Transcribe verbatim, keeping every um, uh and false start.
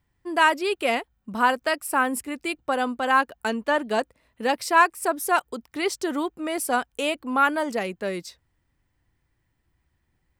तीरंदाजीकेँ भारतक सांस्कृतिक परम्पराक अन्तर्गत रक्षाक सबसँ उत्कृष्ट रूपमे सँ एक मानल जाइत अछि।